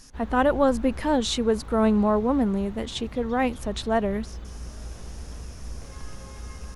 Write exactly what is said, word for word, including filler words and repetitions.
I thought it was because she was growing more womanly that she could write such letters.